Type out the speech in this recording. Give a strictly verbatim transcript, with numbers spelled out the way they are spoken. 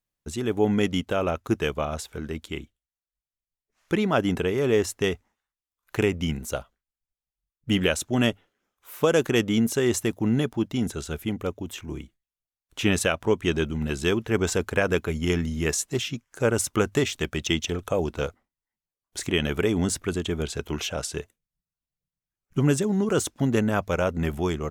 zile vom medita la câteva astfel de chei. Prima dintre ele este credința. Biblia spune, fără credință este cu neputință să fim plăcuți Lui. Cine se apropie de Dumnezeu trebuie să creadă că El este și că răsplătește pe cei ce-L caută. Scrie în Evrei unsprezece, versetul șase. Dumnezeu nu răspunde neapărat nevoilor